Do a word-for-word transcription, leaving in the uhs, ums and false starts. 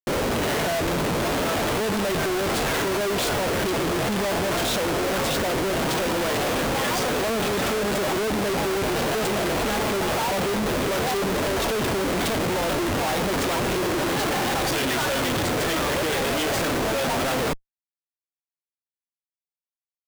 Um, ready made boards for those type of people who do not want to solve it, want to start working straight away. One of the importance of the ready made board is it doesn't have a flat plate plug in, plugged in, or straightforward on top of the library by makes life a little bit easier. Absolutely, so you just take the gear and you assemble the